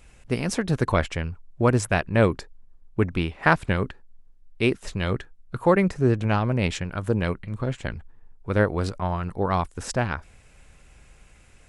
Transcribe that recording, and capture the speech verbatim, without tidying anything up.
The answer to the question, what is that note, would be half note, eighth note, according to the denomination of the note in question, whether it was on or off the staff.